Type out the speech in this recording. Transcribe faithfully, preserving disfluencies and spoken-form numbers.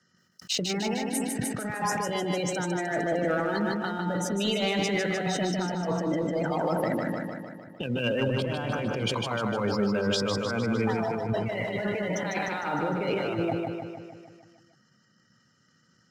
shenanigans perhaps get in based on merit later on. Um, but to me, to answer your question, Todd Helton is a Hall of Famer. And uh, we can't act like there's choir boys in there, so for anybody that look at, look at Ty Cobb, look at